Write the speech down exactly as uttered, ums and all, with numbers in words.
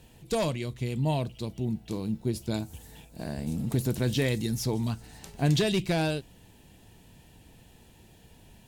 Vittorio, che è morto appunto in questa, eh, in questa tragedia, insomma. Angelica